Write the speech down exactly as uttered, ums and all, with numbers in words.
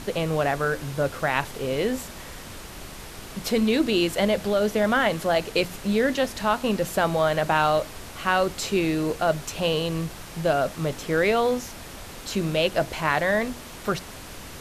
in whatever the craft is to newbies, and it blows their minds. Like, if you're just talking to someone about how to obtain the materials to make a pattern for